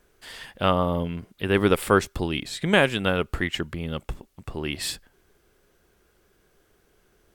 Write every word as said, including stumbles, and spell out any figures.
Um, they were the first police. Can you imagine that, a preacher being a p- police?